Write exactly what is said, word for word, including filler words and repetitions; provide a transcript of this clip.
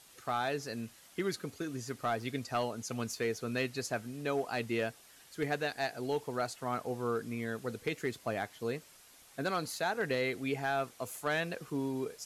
prize, and he was completely surprised. You can tell in someone's face when they just have no idea. So we had that at a local restaurant over near where the Patriots play, actually. And then on Saturday, we have a friend who